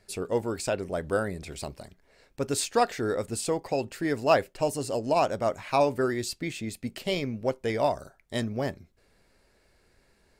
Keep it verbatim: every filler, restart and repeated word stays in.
or overexcited librarians or something. But the structure of the so-called tree of life tells us a lot about how various species became what they are, and when.